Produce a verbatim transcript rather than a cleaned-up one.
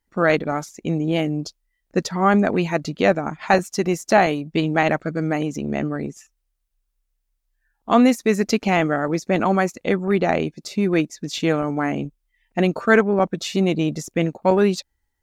separated us in the end, the time that we had together has to this day been made up of amazing memories. On this visit to Canberra, we spent almost every day for two weeks with Sheila and Wayne, an incredible opportunity to spend quality